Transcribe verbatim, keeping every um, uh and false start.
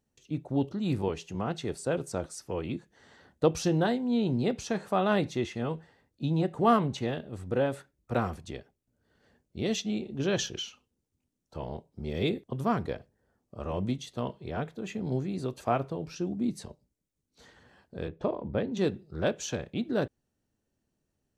i kłótliwość macie w sercach swoich, to przynajmniej nie przechwalajcie się i nie kłamcie wbrew prawdzie. Jeśli grzeszysz, to miej odwagę robić to, jak to się mówi, z otwartą przyłbicą. To będzie lepsze i dla